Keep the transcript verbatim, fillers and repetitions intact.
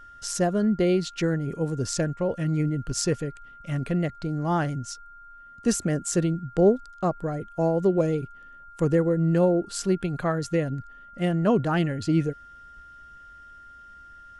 seven days' journey over the Central and Union Pacific and connecting lines. This meant sitting bolt upright all the way, for there were no sleeping cars then, and no diners either.